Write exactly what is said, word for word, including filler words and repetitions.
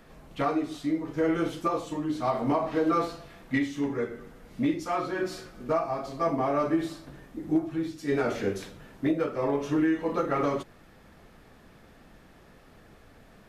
ჯანის სიმართლეს და სულის აღმაფრენას გისურვებ მიწაზეც და აწდა მარადის უფლის წინაშეც მინდა დალოცვილი იყო და გადავ